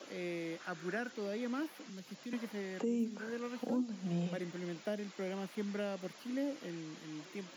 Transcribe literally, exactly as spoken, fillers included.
eh, apurar todavía más las gestiones que se realizan desde la región para implementar el programa Siembra por Chile en el tiempo